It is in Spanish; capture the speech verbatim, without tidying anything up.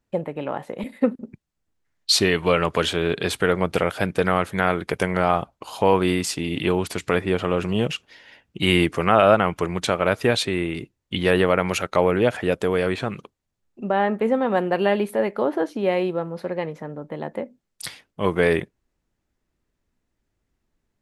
gente que lo hace. Sí, bueno, pues eh, espero encontrar gente, ¿no? Al final que tenga hobbies y, y gustos parecidos a los míos. Y pues nada, Dana, pues muchas gracias y, y ya llevaremos a cabo el viaje, ya te voy avisando. Va, empieza a mandar la lista de cosas y ahí vamos organizando, te late. Ok,